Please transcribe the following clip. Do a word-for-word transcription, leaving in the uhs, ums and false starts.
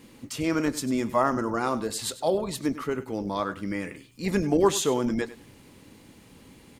contaminants in the environment around us has always been critical in modern humanity, even more so in the midst